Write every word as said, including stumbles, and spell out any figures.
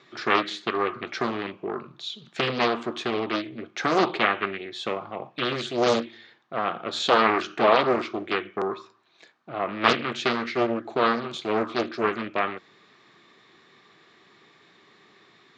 traits that are of maternal importance. Female fertility, maternal cavity, so how easily uh, a seller's daughters will give birth. Uh, maintenance energy requirements, largely driven by